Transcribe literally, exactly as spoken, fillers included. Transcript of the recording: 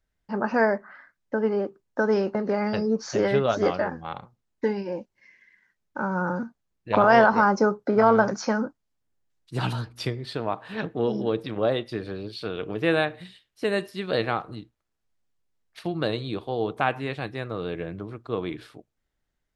什么事儿都得都得跟别人一起很热闹是挤着。吗？对，嗯，国然外的后也话就比较冷啊。清。比较冷清是吗？我嗯我我也确实是，我现在现在基本上你出门以后，大街上见到的人都是个位数。